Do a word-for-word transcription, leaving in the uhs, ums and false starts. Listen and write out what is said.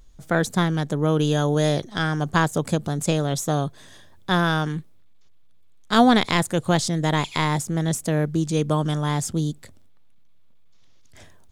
First time at the rodeo with um, Apostle Kipling Taylor. So um, I want to ask a question that I asked Minister B J Bowman last week.